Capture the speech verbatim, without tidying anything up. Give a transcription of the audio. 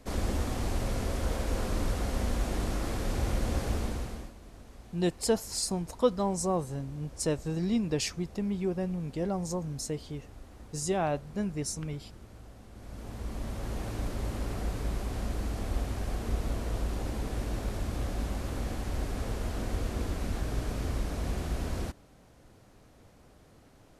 Nettat tessenṭeq-d anẓaden, nettat d Linda cwiṭ imyura n ungal anẓad msakit, zi ɛeddan di isem-ik.